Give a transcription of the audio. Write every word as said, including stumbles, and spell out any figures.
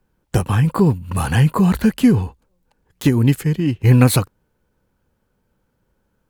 तपाईंको भनाइको अर्थ के हो? के उनी फेरि हिँड्न सक्